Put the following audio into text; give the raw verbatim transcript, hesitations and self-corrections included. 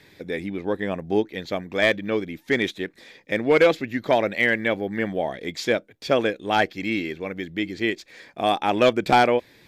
that he was working on a book, and so I'm glad to know that he finished it. And what else would you call an Aaron Neville memoir except Tell It Like It Is, one of his biggest hits? Uh, I love the title.